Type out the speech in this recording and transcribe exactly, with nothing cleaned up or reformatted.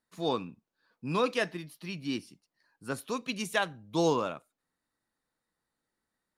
фон Nokia тридцать три десять за сто пятьдесят долларов.